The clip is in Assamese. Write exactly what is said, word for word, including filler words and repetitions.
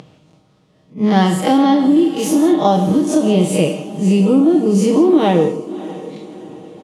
নাচ-গান আৰম্ভণি কিছুমান অদ্ভুত ছবি আছে যিবোৰ মই বুজিবও নোৱাৰোঁ।